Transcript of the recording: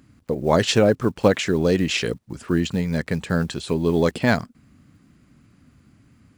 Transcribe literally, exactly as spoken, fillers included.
But why should I perplex your ladyship with reasoning that can turn to so little account?